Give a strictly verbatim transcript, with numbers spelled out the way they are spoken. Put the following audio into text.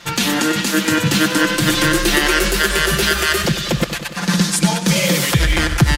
Smoke me every day.